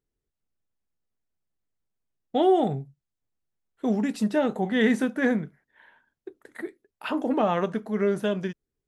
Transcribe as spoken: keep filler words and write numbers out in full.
어, 그 우리 진짜 거기에 있었던 그 한국말 알아듣고 그러는 사람들이